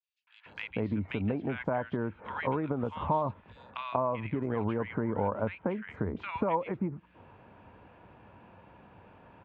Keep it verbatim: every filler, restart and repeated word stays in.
maybe some maintenance factors, or even the cost of getting a real tree or a fake tree. So if you